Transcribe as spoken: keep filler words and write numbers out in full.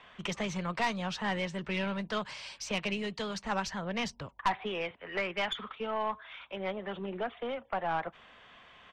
y que estáis en Ocaña, o sea, desde el primer momento se ha querido y todo está basado en esto. Así es, la idea surgió en el año dos mil doce para